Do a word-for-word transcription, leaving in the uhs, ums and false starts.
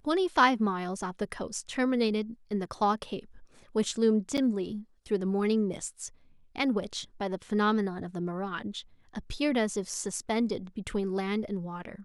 twenty-five miles off the coast terminated in the Claw Cape, which loomed dimly through the morning mists, and which, by the phenomenon of the mirage, appeared as if suspended between land and water.